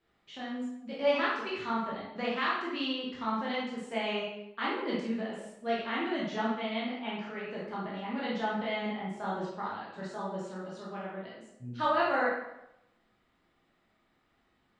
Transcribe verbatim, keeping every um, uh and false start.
Tions th they have to be confident. They have to be confident to say, "I'm gonna do this. Like, I'm gonna jump in and create the company. I'm gonna jump in and sell this product or sell this service," or whatever it is. Mm. However